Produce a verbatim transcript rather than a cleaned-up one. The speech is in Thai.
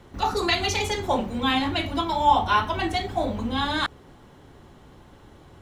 ก็คือแม่งไม่ใช่เส้นผมกูไงแล้วทำไมกูต้องเอาออกอ่ะก็มันเส้นผมมึงอ่ะ